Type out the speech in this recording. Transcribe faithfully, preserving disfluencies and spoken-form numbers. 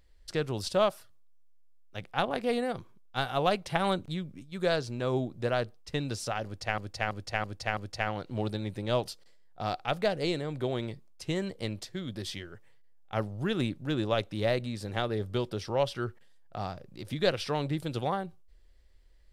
schedule is tough. Like, I like A and M. I, I like talent. You you guys know that I tend to side with talent, with talent, with talent, with talent, with talent more than anything else. Uh, I've got A and M going ten and two this year. I really, really like the Aggies and how they have built this roster. Uh, if you got a strong defensive line,